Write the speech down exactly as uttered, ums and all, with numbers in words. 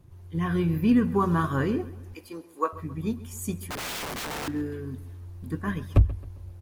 La rue Villebois-Mareuil est une voie publique située dans le de Paris.